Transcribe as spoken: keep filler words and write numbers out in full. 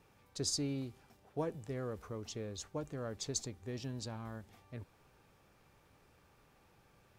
to see what their approach is, what their artistic visions are, and